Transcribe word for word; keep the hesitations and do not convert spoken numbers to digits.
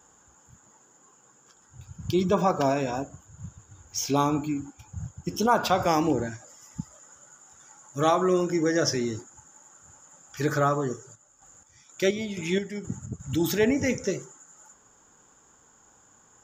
कई दफ़ा कहा है यार, इस्लाम की इतना अच्छा काम हो रहा है और आप लोगों की वजह से ये फिर ख़राब हो जाता है। क्या ये यूट्यूब दूसरे नहीं देखते?